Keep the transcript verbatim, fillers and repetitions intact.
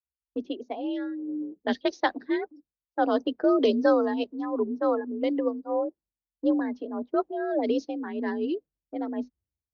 Thì chị sẽ, ơ, đặt khách sạn khác, sau đó thì cứ đến giờ là hẹn nhau đúng giờ là mình lên đường thôi. Nhưng mà chị nói trước nhá là đi xe máy đấy, nên là mày